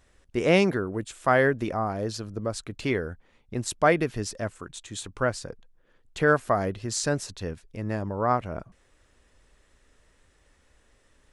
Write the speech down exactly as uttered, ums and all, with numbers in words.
The anger which fired the eyes of the musketeer, in spite of his efforts to suppress it, terrified his sensitive inamorata.